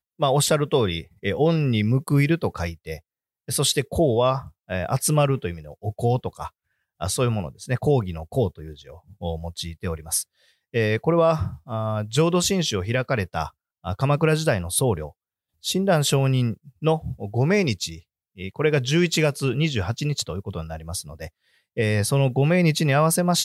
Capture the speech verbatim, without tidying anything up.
まあ、おっしゃる通り、えー、恩に報いると書いて、そして講は、えー、集まるという意味のお講とか、あそういうものですね。講義の講という字を用いております。えー、これは、あ浄土真宗を開かれた鎌倉時代の僧侶、親鸞上人のご命日、これがじゅういちがつにじゅうはちにちということになりますので、えー、そのご命日に合わせまし